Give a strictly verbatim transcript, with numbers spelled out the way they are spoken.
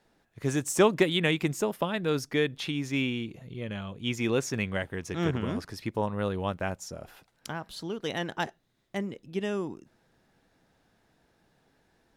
Because it's still good, you know, you can still find those good, cheesy, you know, easy listening records at mm-hmm. Goodwill's because people don't really want that stuff. Absolutely. And, I, and you know,